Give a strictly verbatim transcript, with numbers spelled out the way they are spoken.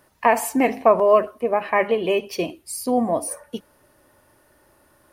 Hazme el favor de bajarle leche, zumos y